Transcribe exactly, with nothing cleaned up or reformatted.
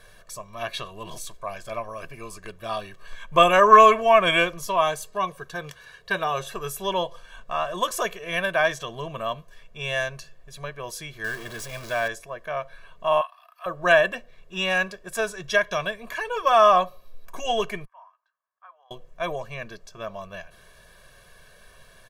Because I'm actually a little surprised. I don't really think it was a good value. But I really wanted it, and so I sprung for ten dollars for this little, uh, it looks like anodized aluminum. And as you might be able to see here, it is anodized like a, a, a red. And it says eject on it, and kind of a cool looking font. I will, I will hand it to them on that.